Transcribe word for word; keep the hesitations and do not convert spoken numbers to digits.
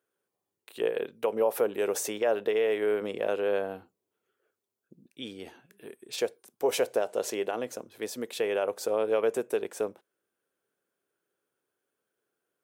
Och de jag följer och ser, det är ju mer eh, i kött, på köttätarsidan liksom. Det finns ju mycket tjejer där också. Jag vet inte liksom.